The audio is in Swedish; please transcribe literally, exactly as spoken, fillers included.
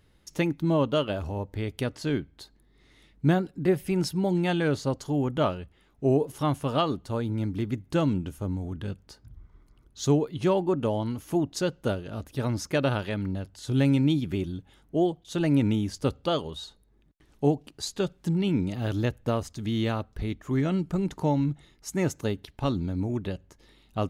Misstänkt mördare har pekats ut. Men det finns många lösa trådar och framförallt har ingen blivit dömd för mordet. Så jag och Dan fortsätter att granska det här ämnet så länge ni vill och så länge ni stöttar oss. Och stöttning är lättast via patreon punkt com slash palmemordet. Alltså